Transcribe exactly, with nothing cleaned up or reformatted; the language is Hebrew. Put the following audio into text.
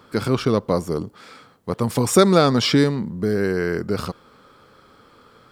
אחר של הפאזל, ואתה מפרסם לאנשים בדרך